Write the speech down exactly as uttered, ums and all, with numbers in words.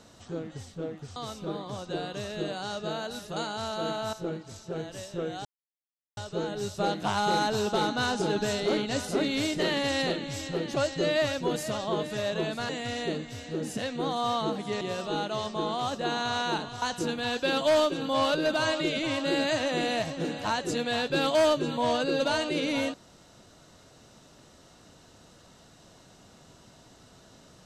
مادر ابوالفضل قلبم از بین سینه شده مسافر من سه ماه گریه برا مادر ختم به ام البنینه ختم به ام البنین